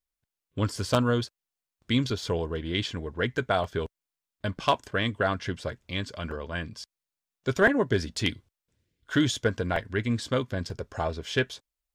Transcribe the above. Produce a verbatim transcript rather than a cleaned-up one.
Once the sun rose, beams of solar radiation would rake the battlefield and pop Thran ground troops like ants under a lens. The Thran were busy too. Crews spent the night rigging smoke vents at the prows of ships,